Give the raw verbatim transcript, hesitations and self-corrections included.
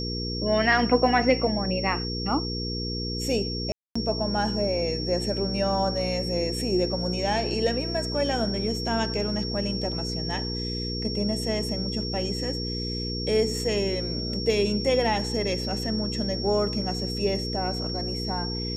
como una, un poco más de comunidad, ¿no? Sí, es un poco más de, de hacer reuniones, de, sí, de comunidad. Y la misma escuela donde yo estaba, que era una escuela internacional, que tiene sedes en muchos países, es, eh, te integra a hacer eso, hace mucho networking, hace fiestas, organiza